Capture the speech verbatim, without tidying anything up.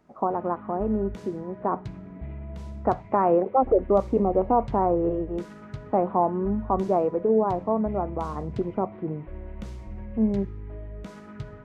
ขอหลักๆขอให้มีขิงกับกับไก่แล้วก็ส่วนตัวพิมอาจจะชอบใส่ใส่หอมหอมใหญ่ไปด้วยเพราะมันหวานหวานพิมชอบกินอืม